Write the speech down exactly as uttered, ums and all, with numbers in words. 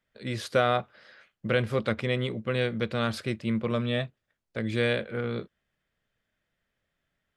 jistá. Brentford taky není úplně betonářský tým podle mě, takže uh,